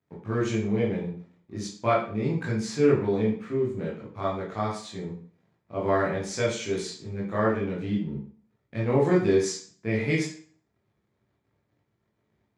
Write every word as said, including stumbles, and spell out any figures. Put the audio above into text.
for Persian women is but an inconsiderable improvement upon the costume of our ancestress in the Garden of Eden, and over this they hasten